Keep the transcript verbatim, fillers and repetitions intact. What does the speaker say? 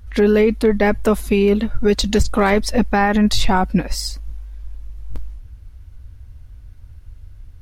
relate to depth of field, which describes apparent sharpness.